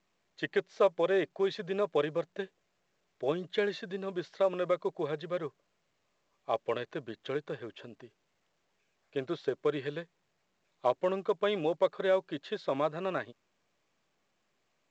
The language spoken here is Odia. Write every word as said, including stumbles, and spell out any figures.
ଚିକିତ୍ସା ପରେ ଏକୋଇଶ ଦିନ ପରିବର୍ତ୍ତେ ପଇଁଚାଳିଶ ଦିନ ବିଶ୍ରାମ ନେବାକୁ କୁହାଯିବାରୁ ଆପଣ ଏତେ ବିଚଳିତ ହେଉଛନ୍ତି। କିନ୍ତୁ ସେପରି ହେଲେ ଆପଣଙ୍କ ପାଇଁ ମୋ ପାଖରେ ଆଉ କିଛି ସମାଧାନ ନାହିଁ।